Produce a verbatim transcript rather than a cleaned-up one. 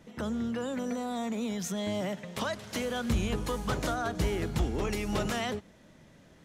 कंगन लाने से तेरा नेप बता दे बोली मने।